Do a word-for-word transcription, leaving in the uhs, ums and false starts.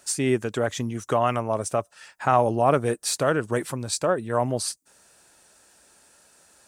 see the direction you've gone on a lot of stuff, how a lot of it started right from the start. You're almost